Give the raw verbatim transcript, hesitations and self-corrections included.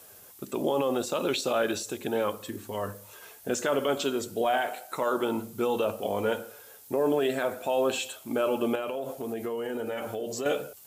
but the one on this other side is sticking out too far. And it's got a bunch of this black carbon buildup on it. Normally you have polished metal to metal when they go in and that holds it.